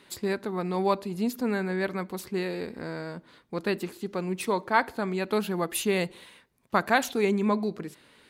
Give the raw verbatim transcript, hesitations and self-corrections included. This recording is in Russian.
После этого, но вот единственное, наверное, после э, вот этих типа, ну чё, как там, я тоже вообще пока что я не могу представить.